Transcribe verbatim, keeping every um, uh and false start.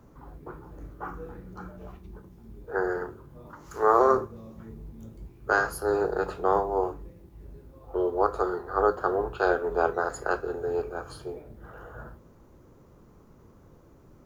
ما بحث اطلاق و عمومات و اینها رو تموم کردیم در بحث ادله لفظی.